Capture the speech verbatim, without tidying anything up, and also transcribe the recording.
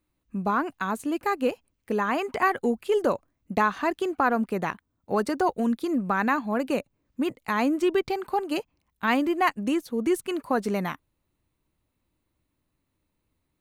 ᱵᱟᱝ ᱟᱸᱥ ᱞᱮᱠᱟᱜᱮ, ᱠᱞᱟᱭᱮᱱᱴ ᱟᱨ ᱩᱠᱤᱞ ᱫᱚ ᱰᱟᱦᱟᱨ ᱠᱤᱱ ᱯᱟᱨᱚᱢ ᱠᱮᱫᱟ ᱚᱡᱮᱫᱚ ᱩᱱᱠᱤᱱ ᱵᱟᱱᱟ ᱦᱚᱲᱜᱮ ᱢᱤᱫ ᱟᱹᱭᱤᱱᱡᱤᱵᱤ ᱴᱷᱮᱱ ᱠᱷᱚᱱᱜᱮ ᱟᱹᱭᱤᱱ ᱨᱮᱱᱟᱜ ᱫᱤᱥᱼᱦᱩᱫᱤᱥ ᱠᱤᱱ ᱠᱷᱚᱡ ᱞᱮᱱᱟ ᱾